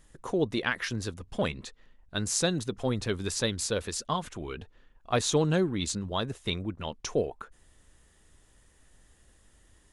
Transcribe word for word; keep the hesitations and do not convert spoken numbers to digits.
record the actions of the point, and send the point over the same surface afterward, I saw no reason why the thing would not talk.